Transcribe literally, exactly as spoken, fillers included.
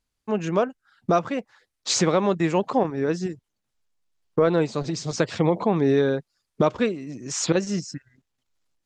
vraiment du mal. Mais après, c'est vraiment des gens cons, mais vas-y. Ouais, non, ils sont, ils sont sacrément cons, mais, euh, mais après, c'est- vas-y.